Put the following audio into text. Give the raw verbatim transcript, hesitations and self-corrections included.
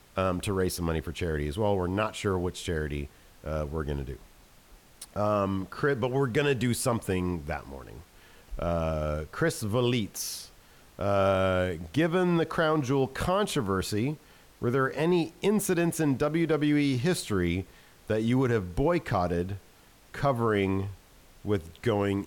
um, to raise some money for charity as well. We're not sure which charity uh, we're going to do. Um, Chris, but we're going to do something that morning. Uh, Chris Valitz, uh, given the Crown Jewel controversy, were there any incidents in W W E history that you would have boycotted covering with going